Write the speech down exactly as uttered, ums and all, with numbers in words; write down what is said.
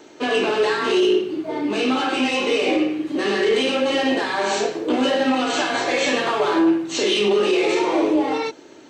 Ng ibang lahi, may mga Pinay din na narinig ang nilandas tulad ng mga suspect sa nakawan sa Jewelry Expo.